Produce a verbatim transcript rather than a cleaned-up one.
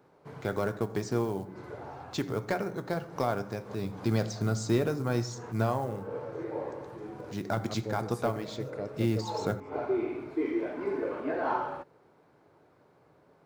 Que agora que eu penso, eu... Tipo, eu quero, eu quero, claro, até ter, ter metas financeiras, mas não de abdicar totalmente. Isso, sabe?